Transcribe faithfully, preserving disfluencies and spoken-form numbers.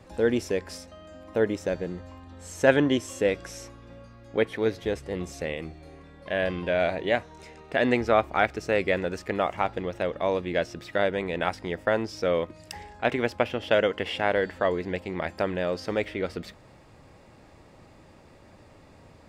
thirty-six, thirty-seven, seventy-six, which was just insane. And uh, yeah, to end things off, I have to say again that this could not happen without all of you guys subscribing and asking your friends, so I have to give a special shout out to Shattered for always making my thumbnails, so make sure you go subscribe.